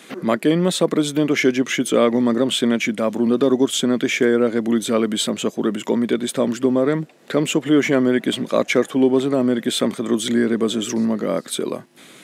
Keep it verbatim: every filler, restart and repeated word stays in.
მაკეინმა საპრეზიდენტო შეჯიბრში წააგო, მაგრამ სენატში დაბრუნდა და როგორც სენატის შეერაღებული ძალების სამსახურების კომიტეტის თავმჯდომარემ, მთელ მსოფლიოში ამერიკის მყარ ჩართულობაზე და ამერიკის სამხედრო ძლიერებაზე ზრუნვა გააგრძელა.